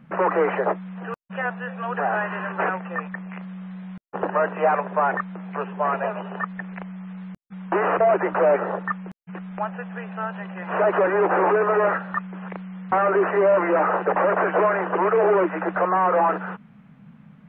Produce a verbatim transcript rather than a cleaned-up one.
Location. Two captives notified and okay. Emergency out of front. Responding. Sergeant Craig. one six three Sergeant King. Psycho, you perimeter around this area. The person's running through the woods. You can come out on.